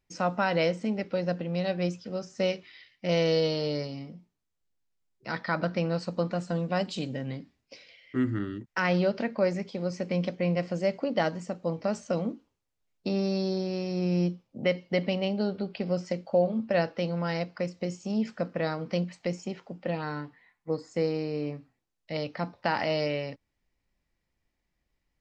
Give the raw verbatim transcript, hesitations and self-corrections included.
só aparecem depois da primeira vez que você é, acaba tendo a sua plantação invadida, né? Uhum. Aí outra coisa que você tem que aprender a fazer é cuidar dessa plantação. E de- dependendo do que você compra, tem uma época específica para um tempo específico para você é, captar, é,